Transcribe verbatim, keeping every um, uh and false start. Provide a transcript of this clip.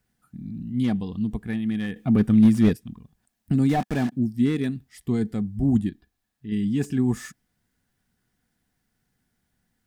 не было. Ну, по крайней мере, об этом неизвестно было. Но я прям уверен, что это будет. И если уж